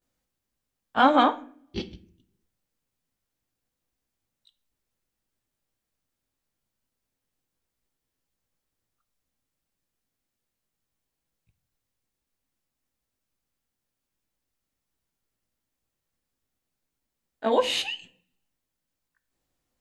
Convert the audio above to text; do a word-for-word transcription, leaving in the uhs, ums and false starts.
Aham. Oxi.